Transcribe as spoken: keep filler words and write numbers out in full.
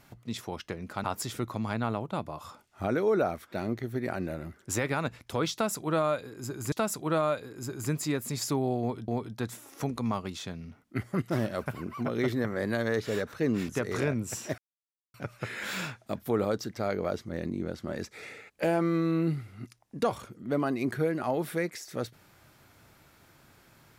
nicht vorstellen kann. Herzlich willkommen, Heiner Lauterbach. Hallo Olaf, danke für die Einladung. Sehr gerne. Täuscht das oder sind das oder sind Sie jetzt nicht so das Funke-Mariechen? Naja, Funke-Mariechen, wenn, dann wäre ich ja der Prinz. Der eher. Prinz. Obwohl heutzutage weiß man ja nie, was man ist. Ähm, doch, wenn man in Köln aufwächst, was